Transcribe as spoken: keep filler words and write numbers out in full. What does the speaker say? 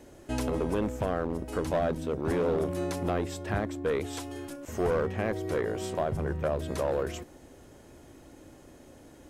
And the wind farm provides a real nice tax base for our taxpayers, five hundred thousand dollars.